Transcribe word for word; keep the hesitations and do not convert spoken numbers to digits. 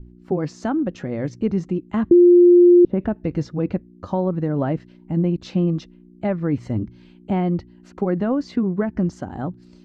For some betrayers, it is the pick up biggest wake-up call of their life, and they change everything. And for those who reconcile,